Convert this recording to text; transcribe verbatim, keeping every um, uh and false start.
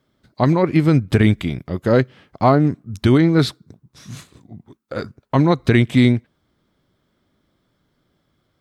I'm not even drinking, okay? I'm doing this, I'm not drinking.